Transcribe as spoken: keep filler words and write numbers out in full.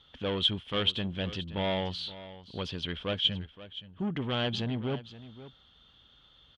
Those who first invented balls, was his reflection. Who derives any real